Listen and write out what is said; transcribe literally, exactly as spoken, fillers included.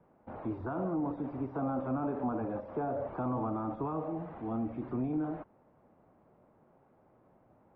Izany no mahasotsika isan'andro isan'andro eto Madagasikara ka anaovana antso avo ho an'ny fitoniana